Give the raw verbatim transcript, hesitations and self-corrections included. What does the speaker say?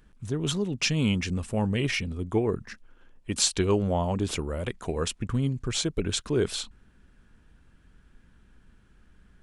There was little change in the formation of the gorge. It still wound its erratic course between precipitous cliffs.